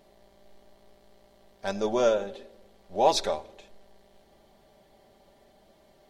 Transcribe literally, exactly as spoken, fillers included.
And the Word was God.